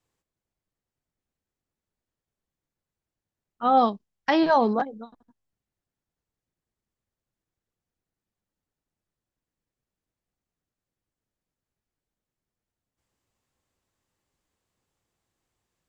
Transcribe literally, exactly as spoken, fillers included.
اه، ايوه والله ده.